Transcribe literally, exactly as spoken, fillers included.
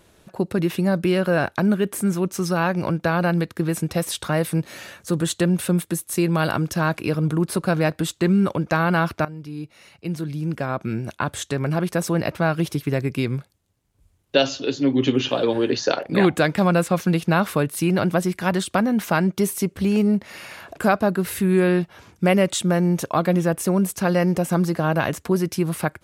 Kuppe die Fingerbeere anritzen sozusagen und da dann mit gewissen Teststreifen so bestimmt fünf bis zehn Mal am Tag ihren Blutzuckerwert bestimmen und danach dann die Insulingaben abstimmen. Habe ich das so in etwa richtig wiedergegeben? Das ist eine gute Beschreibung, würde ich sagen. Gut, ja. Dann kann man das hoffentlich nachvollziehen. Und was ich gerade spannend fand, Disziplin, Körpergefühl, Management, Organisationstalent, das haben Sie gerade als positive Faktoren